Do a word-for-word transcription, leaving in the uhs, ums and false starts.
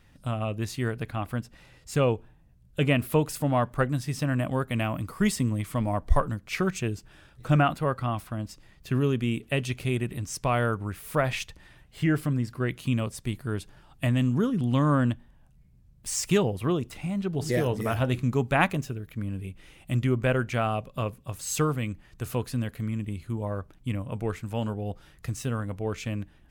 uh, this year at the conference. So again, folks from our Pregnancy Center network and now increasingly from our partner churches come out to our conference to really be educated, inspired, refreshed, hear from these great keynote speakers, and then really learn skills, really tangible skills yeah, yeah. about how they can go back into their community and do a better job of of serving the folks in their community who are, you know, abortion vulnerable, considering abortion,